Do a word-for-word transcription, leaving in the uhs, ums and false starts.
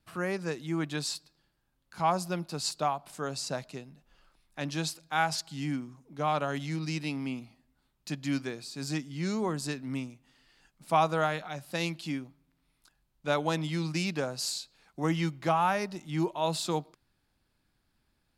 pray that you would just cause them to stop for a second and just ask you, God, are you leading me to do this? Is it you or is it me? Father, I, I thank you that when you lead us, where you guide, you also